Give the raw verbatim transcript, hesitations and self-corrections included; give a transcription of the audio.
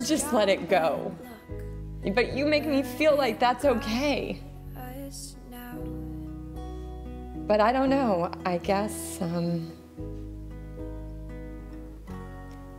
Just let it go. But you make me feel like that's okay. But I don't know, I guess, um...